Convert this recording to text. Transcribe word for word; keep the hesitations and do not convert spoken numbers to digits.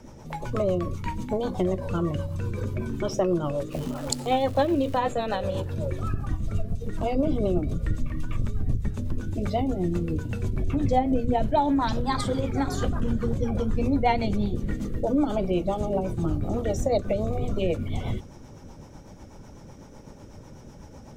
Me, me can come. No, some no. Eh, come me pass on a me. I mean, Jenny, Jenny, your brown man, actually, not so give me that any. Oh, mamma, they don't like man. I'm just saying, pay me there.